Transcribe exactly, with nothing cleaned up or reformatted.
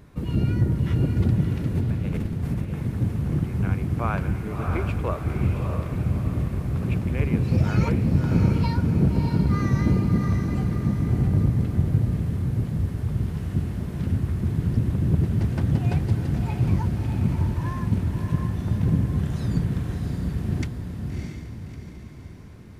nineteen ninety-five, and here's a beach club. Bunch of Canadians, apparently.